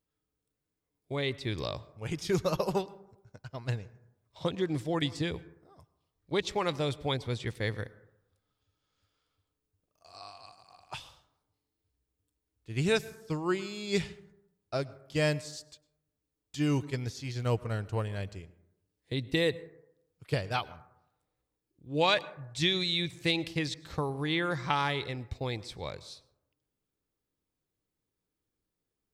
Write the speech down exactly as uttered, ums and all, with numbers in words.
Way too low. Way too low? How many? one hundred forty-two. Oh. Which one of those points was your favorite? Uh, did he hit a three against Duke in the season opener in twenty nineteen? He did. Okay, that one. What do you think his career high in points was?